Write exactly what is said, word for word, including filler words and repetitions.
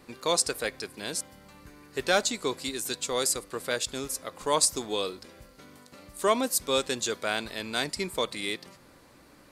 and cost effectiveness, Hitachi Koki is the choice of professionals across the world. From its birth in Japan in nineteen forty-eight,